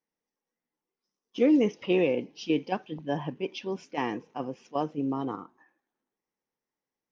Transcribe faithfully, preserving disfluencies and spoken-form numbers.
During this period she adopted the habitual stance of a Swazi monarch.